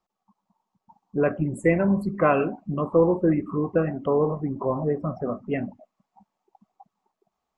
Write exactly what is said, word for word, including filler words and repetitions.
La quincena musical no solo se disfruta en todos los rincones de San Sebastián.